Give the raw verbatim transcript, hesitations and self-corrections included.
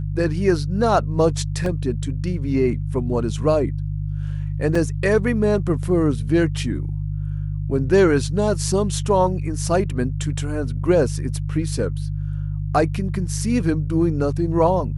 that he is not much tempted to deviate from what is right. And as every man prefers virtue, when there is not some strong incitement to transgress its precepts, I can conceive him doing nothing wrong.